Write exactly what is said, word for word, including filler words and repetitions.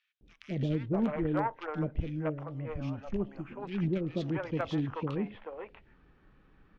Eh ben, exemple, exemple la, la première, la première, la première chose, c'est une véritable rétrospect historique.